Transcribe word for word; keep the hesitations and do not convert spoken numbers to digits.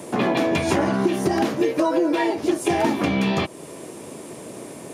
Check yourself before you wreck yourself.